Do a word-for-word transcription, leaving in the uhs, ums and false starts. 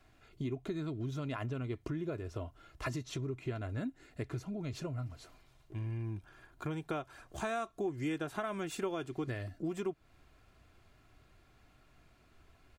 이 로켓에서 우주선이 안전하게 분리가 돼서 다시 지구로 귀환하는 그 성공의 실험을 한 거죠. 음, 그러니까 화약고 위에다 사람을 실어가지고 네. 우주로